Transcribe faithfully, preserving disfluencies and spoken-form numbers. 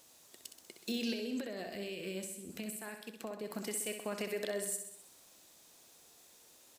E lembra, é, é, assim, pensar que pode acontecer com a T V Brasil